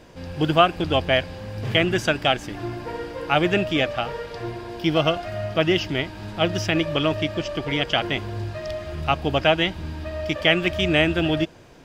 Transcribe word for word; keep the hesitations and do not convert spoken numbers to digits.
बुधवार को दोपहर केंद्र सरकार से आवेदन किया था कि वह प्रदेश में अर्धसैनिक बलों की कुछ टुकड़ियां चाहते हैं। आपको बता दें कि केंद्र की नरेंद्र मोदी